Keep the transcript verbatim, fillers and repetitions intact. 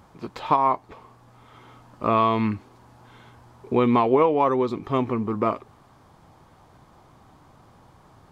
the top. Um, when my well water wasn't pumping, but about